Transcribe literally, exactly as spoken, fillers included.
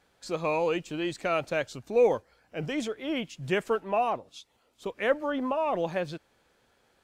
the hull, each of these contacts the floor. And these are each different models. So every model has its